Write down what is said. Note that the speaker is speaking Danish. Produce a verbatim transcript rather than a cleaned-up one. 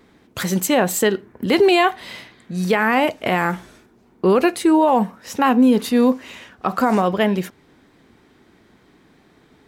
præsentere os selv lidt mere. Jeg er otteogtyve år, snart niogtyve, og kommer oprindeligt